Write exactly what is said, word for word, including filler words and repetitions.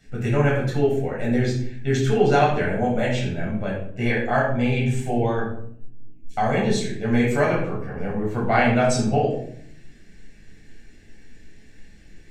but they don't have a tool for it. And there's there's tools out there, and I won't mention them, but they aren't made for our industry. They're made for other procurement. They're for buying nuts and bolts.